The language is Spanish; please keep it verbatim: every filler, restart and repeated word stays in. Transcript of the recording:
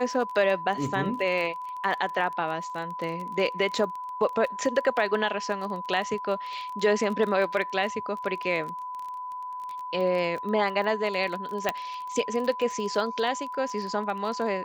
eso, pero es bastante, uh-huh. a, atrapa bastante. De, de hecho, por, por, siento que por alguna razón es un clásico. Yo siempre me voy por clásicos porque eh, me dan ganas de leerlos. O sea, si, siento que si son clásicos, si son famosos, eh,